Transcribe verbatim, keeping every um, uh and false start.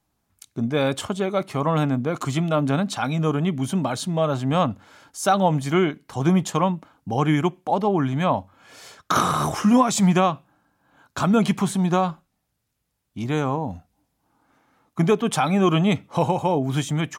근데 처제가 결혼을 했는데 그 집 남자는 장인어른이 무슨 말씀만 하시면 쌍엄지를 더듬이처럼 머리 위로 뻗어 올리며 크, 훌륭하십니다. 감명 깊었습니다. 이래요. 근데 또 장인어른이 허허허 웃으시며